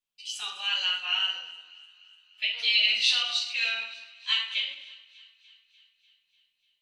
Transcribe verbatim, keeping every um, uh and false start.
puis il s'en va à Laval. Fait que, genre, je suis comme, à quel